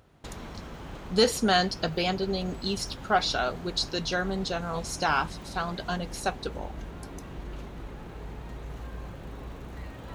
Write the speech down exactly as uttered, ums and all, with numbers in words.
This meant abandoning East Prussia, which the German General Staff found unacceptable.